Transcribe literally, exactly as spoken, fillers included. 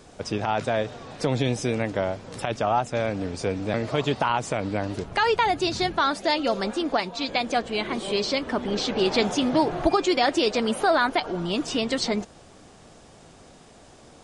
其他在重训室那个踩脚踏车的女生，这样会去搭讪这样子。高医大的健身房虽然有门禁管制，但教职员和学生可凭识别证进入。不过据了解，这名色狼在五年前就曾